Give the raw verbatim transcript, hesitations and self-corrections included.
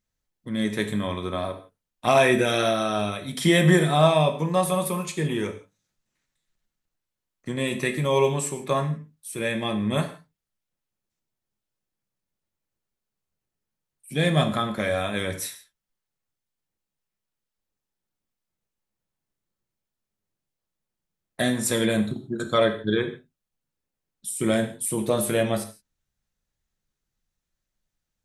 Güney Tekinoğlu'dur abi. Hayda. ikiye bir. Aa, bundan sonra sonuç geliyor. Güney Tekinoğlu mu Sultan Süleyman mı? Süleyman kanka ya, evet. En sevilen Türk dizi karakteri Sülen, Sultan Süleyman.